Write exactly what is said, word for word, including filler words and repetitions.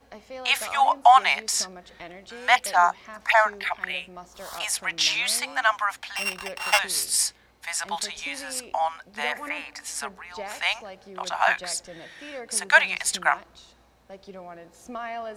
If you're on it, Meta, the parent company, is reducing the number of political posts visible to users on their feed. This is a real thing, not a hoax. So go to your Instagram. Like you don't want to smile as